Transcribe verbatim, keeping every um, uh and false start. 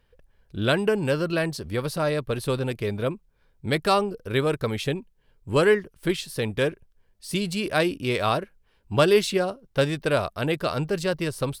London Netherlands వ్యవసాయ పరిశోధన కేంద్రం, Mekong river commission, world fish centre, CGIAR, Malaysia తదితర అనేక అంతర్జాతీయ సంస్థ